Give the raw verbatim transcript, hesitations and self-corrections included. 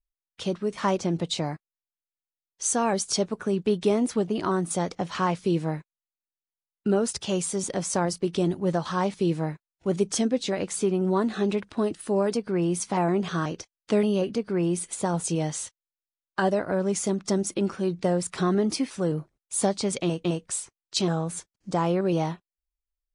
Kid with high temperature. SARS typically begins with the onset of high fever. Most cases of SARS begin with a high fever, with the temperature exceeding one hundred point four degrees Fahrenheit, thirty-eight degrees Celsius. Other early symptoms include those common to flu, such as aches, chills, diarrhea.